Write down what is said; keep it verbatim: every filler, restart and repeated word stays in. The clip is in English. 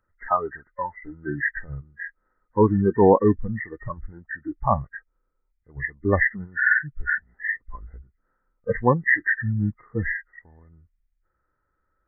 carried it off in these terms, holding the door open for the company to depart. There was a blustering sheepishness upon him, at once extremely crestfallen.